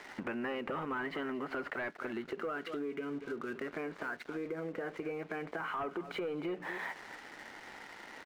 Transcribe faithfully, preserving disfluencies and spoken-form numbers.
पर नए तो हमारे चैनल को सब्सक्राइब कर लीजिए। तो आज की वीडियो हम शुरू करते हैं फ्रेंड्स। आज की वीडियो हम क्या सीखेंगे फ्रेंड्स, हाउ टू चेंज